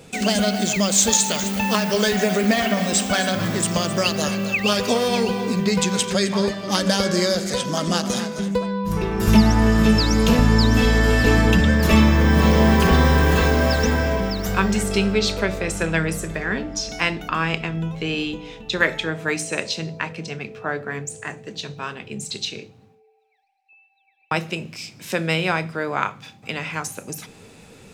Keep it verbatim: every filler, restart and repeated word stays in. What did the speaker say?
Planet is my sister. I believe every man on this planet is my brother. Like all Indigenous people, I know the earth is my mother. I'm Distinguished Professor Larissa Behrendt, and I am the Director of Research and Academic Programs at the Jumbunna Institute. I think for me, I grew up in a house that was